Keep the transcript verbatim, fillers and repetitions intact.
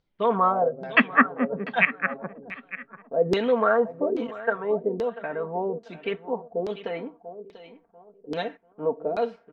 Tomara, tomara. Mas e no mais foi isso também, entendeu, cara? Eu vou, fiquei por conta aí, né? No caso.